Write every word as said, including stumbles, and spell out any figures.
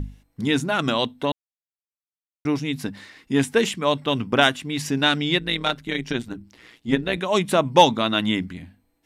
Nie znamy odtąd różnicy. Jesteśmy odtąd braćmi, synami jednej matki ojczyzny, jednego Ojca Boga na niebie.